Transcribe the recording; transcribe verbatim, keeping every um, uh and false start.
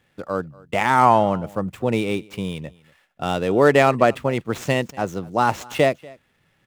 are down from twenty eighteen. Uh, they were down by twenty percent as of last check.